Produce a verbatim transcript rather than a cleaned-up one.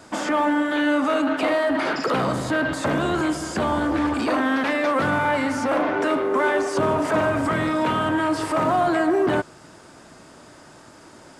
You'll never get closer to the sun. You may rise at the price of everyone else falling down.